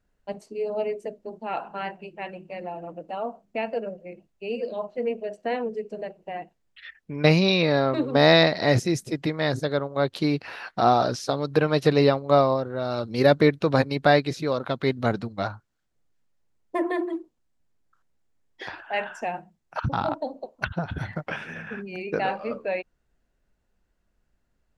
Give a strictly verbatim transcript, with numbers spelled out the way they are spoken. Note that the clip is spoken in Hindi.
मछली और इन सबको खा मार के खाने के अलावा बताओ क्या करोगे। यही ऑप्शन एक बचता है मुझे तो लगता है। नहीं, अ, मैं ऐसी स्थिति में ऐसा करूंगा कि अ, समुद्र में चले जाऊंगा और अ, मेरा पेट तो भर नहीं पाए, किसी और का पेट भर दूंगा। अच्छा। हाँ। ये काफी चलो। सही।